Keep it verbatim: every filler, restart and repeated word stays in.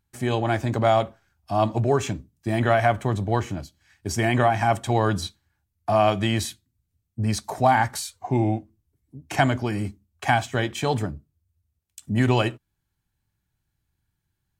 feel when I think about um, abortion, the anger I have towards abortionists. It's the anger I have towards uh, these these quacks who chemically castrate children, mutilate